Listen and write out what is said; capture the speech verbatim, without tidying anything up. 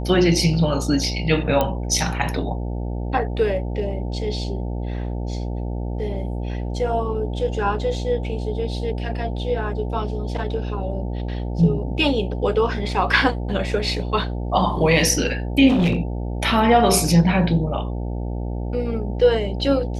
做一些轻松的事情，就不用想太多。啊，对对，确实，对，就就主要就是平时就是看看剧啊，就放松一下就好了。就电影我都很少看了，说实话。哦，我也是，电影它要的时间太多了。嗯，对，就